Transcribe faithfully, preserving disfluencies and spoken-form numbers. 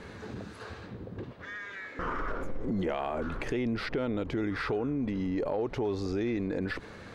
Ja, die Krähen stören natürlich schon. Die Autos sehen entsprechend